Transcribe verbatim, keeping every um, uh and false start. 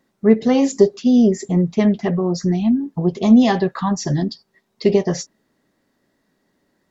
Replace the T's in Tim Tebow's name with any other consonant to get a